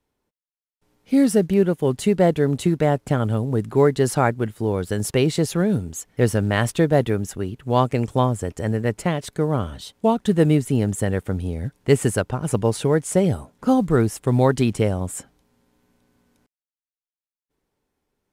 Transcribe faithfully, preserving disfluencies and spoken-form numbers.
Here's a beautiful two-bedroom, two-bath townhome with gorgeous hardwood floors and spacious rooms. There's a master bedroom suite, walk-in closet, and an attached garage. Walk to the Museum Center from here. This is a possible short sale. Call Bruce for more details.